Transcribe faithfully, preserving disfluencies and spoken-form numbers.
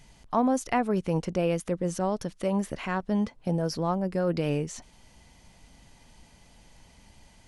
Almost everything today is the result of things that happened in those long ago days.